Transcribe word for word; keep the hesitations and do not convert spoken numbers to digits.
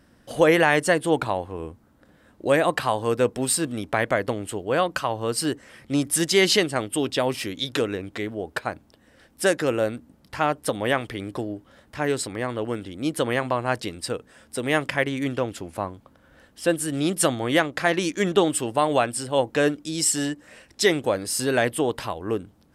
回来再做考核。我要考核的不是你摆摆动作，我要考核是你直接现场做教学，一个人给我看，这个人他怎么样评估，他有什么样的问题，你怎么样帮他检测，怎么样开立运动处方，甚至你怎么样开立运动处方完之后，跟医师、健管师来做讨论。